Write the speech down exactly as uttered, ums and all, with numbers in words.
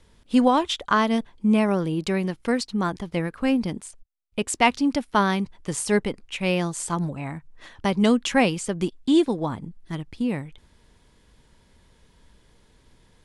He watched Ida narrowly during the first month of their acquaintance, expecting to find the serpent trail somewhere, but no trace of the evil one had appeared.